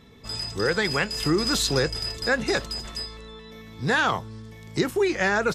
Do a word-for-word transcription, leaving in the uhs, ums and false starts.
where they went through the slit and hit. Now, if we add a